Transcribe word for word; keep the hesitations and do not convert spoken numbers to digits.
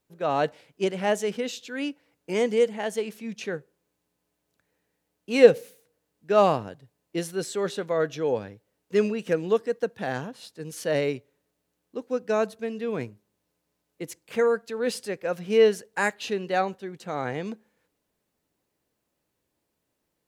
of God. It has a history and it has a future. If God is the source of our joy, then we can look at the past and say, look what God's been doing. It's characteristic of His action down through time.